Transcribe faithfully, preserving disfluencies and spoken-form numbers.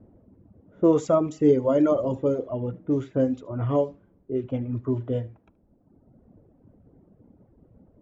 So some say, why not offer our two cents on how it can improve then?